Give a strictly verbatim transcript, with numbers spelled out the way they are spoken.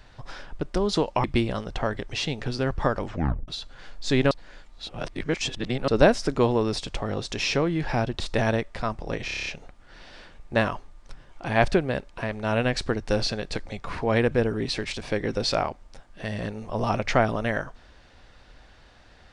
But those will already be on the target machine because they're part of Windows. So you don't. So, so that's the goal of this tutorial, is to show you how to do static compilation. Now, I have to admit, I am not an expert at this, and it took me quite a bit of research to figure this out, and a lot of trial and error.